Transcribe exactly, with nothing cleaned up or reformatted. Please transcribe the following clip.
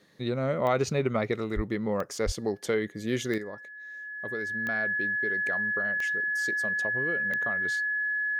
You know, I just need to make it a little bit more accessible too, because usually, like, I've got this mad big bit of gum branch that sits on top of it, and it kind of just